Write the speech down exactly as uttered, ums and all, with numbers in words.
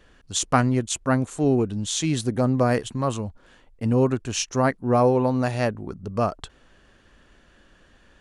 The Spaniard sprang forward and seized the gun by its muzzle, in order to strike Raoul on the head with the butt.